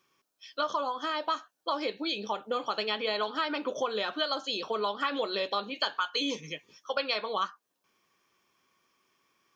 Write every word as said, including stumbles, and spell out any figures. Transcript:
แล้วเขาร้องไห้เปล่าเราเห็นผู้หญิงขอโดนขอแต่งงานทีไรร้องไห้แม่งทุกคนเลยอะเพื่อนเราสี่คนร้องไห้หมดเลยตอนที่จัดปาร์ตี้อย่างเงี้ยเขาเป็นไงบ้างวะ